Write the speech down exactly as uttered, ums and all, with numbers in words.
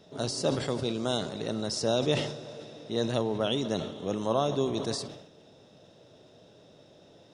السبح في الماء، لأن السابح يذهب بعيدا، والمراد بتسبيح